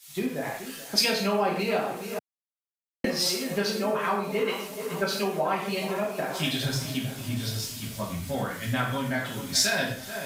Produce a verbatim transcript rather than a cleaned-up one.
do that. Because he has no idea. He doesn't know how he did it. He doesn't know why he ended up that way. He just has to keep he just has to keep plugging forward. And now going back to what you said,